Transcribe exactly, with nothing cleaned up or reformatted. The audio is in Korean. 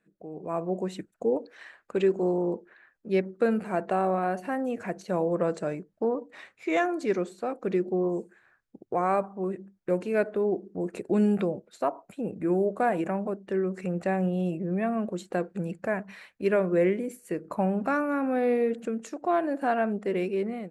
와보고 싶고, 그리고 예쁜 바다와 산이 같이 어우러져 있고 휴양지로서, 그리고 와, 뭐, 여기가 또 뭐 이렇게 운동, 서핑, 요가 이런 것들로 굉장히 유명한 곳이다 보니까 이런 웰니스, 건강함을 좀 추구하는 사람들에게는